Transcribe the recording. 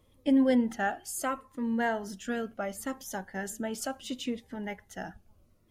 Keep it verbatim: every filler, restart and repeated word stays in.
In winter, sap from wells drilled by sapsuckers may substitute for nectar.